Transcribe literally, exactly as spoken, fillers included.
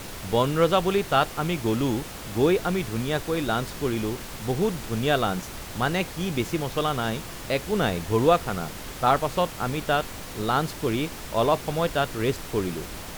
বনৰজা বুলি তাত আমি গ'লোঁ গৈ আমি ধুনীয়াকৈ লাঞ্চ কৰিলোঁ বহুত ধুনীয়া লাঞ্চ মানে কি বেছি মছলা নাই একো নাই ঘৰুৱা খানা তাৰপাছত আমি তাত লাঞ্চ কৰি অলপ সময় তাত ৰেষ্ট কৰিলোঁ